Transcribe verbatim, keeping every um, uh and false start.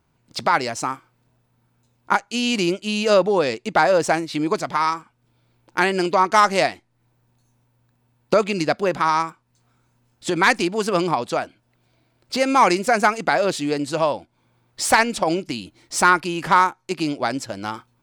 一百二十三。啊，一零一二买一百二十三，是毋是佫十趴？安尼两段加起来，都已经二十八趴。所以买底部是不是很好赚？今天茂林站上一百二十元之后，三重底三支卡已经完成了。